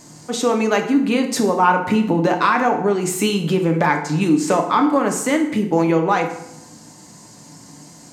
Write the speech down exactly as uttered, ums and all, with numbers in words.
showing me like you give to a lot of people that I don't really see giving back to you. So I'm going to send people in your life